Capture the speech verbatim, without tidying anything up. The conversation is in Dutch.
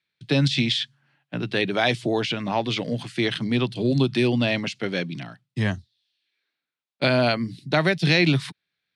advertenties. En dat deden wij voor ze. En dan hadden ze ongeveer gemiddeld honderd deelnemers per webinar. Ja. Um, daar werd redelijk